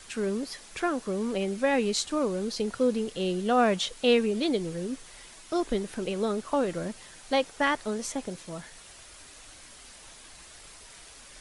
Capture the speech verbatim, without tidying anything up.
rooms, trunk room, and various storerooms, including a large, airy linen room, opened from a long corridor like that on the second floor.